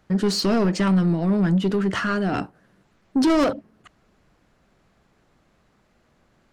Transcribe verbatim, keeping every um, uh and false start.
就所有这样的毛绒玩具都是他的，你就